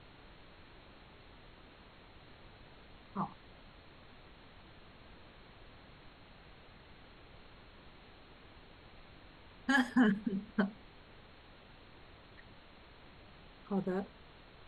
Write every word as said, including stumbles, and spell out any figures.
好，好的。